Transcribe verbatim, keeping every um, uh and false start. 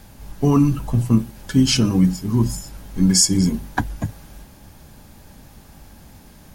Own confrontation with Ruth in the season.